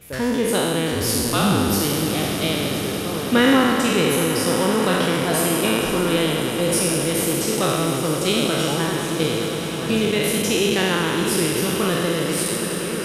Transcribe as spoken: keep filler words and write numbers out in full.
Maema Tibet so ono kwa campus ya Mfolo ya University kwa Bloemfontein kwa Johannesburg. University ita na isu zoko na television.